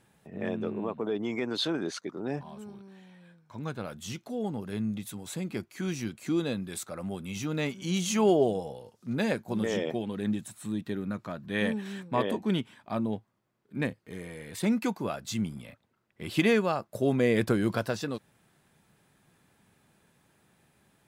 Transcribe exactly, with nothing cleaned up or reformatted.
えー、だからまあこれ人間の常ですけどね。ああ、そう考えたら自公の連立もせんきゅうひゃくきゅうじゅうきゅうねんですからもうにじゅうねん以上ねこの自公の連立続いている中で、ねまあ、特にあの、ねえー、選挙区は自民へ、比例は公明へという形の